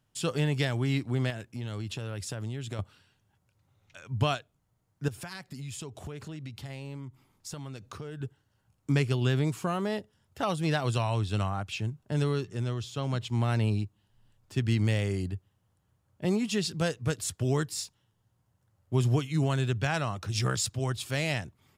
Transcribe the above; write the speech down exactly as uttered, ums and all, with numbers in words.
So, and again, we we met, you know, each other like seven years ago. But the fact that you so quickly became someone that could make a living from it tells me that was always an option, and there was and there was so much money to be made. And you just, but but sports was what you wanted to bet on because you're a sports fan.